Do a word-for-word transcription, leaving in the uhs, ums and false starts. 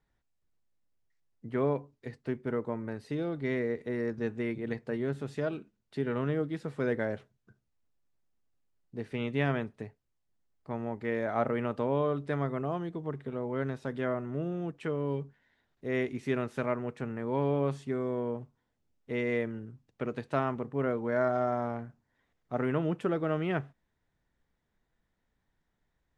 Yo estoy pero convencido que eh, desde que el estallido social, Chile lo único que hizo fue decaer. Definitivamente. Como que arruinó todo el tema económico porque los hueones saqueaban mucho, eh, hicieron cerrar muchos negocios, em, protestaban por pura weá. Arruinó mucho la economía.